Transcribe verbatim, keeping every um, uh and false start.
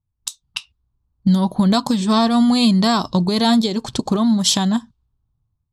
Nokunda kujwara omwenda ogw'erangi erikutukura omu mushana?